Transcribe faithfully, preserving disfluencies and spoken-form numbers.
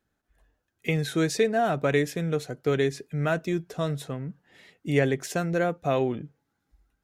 En su escena aparecen los actores Matthew Thompson y Alexandra Paul.